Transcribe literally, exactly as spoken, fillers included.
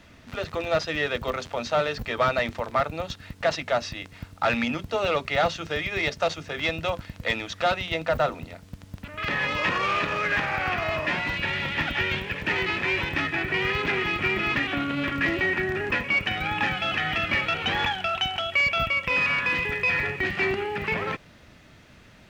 Con una serie de corresponsales que van a informarnos casi casi al minuto de lo que ha sucedido y está sucediendo en Euskadi y en Cataluña.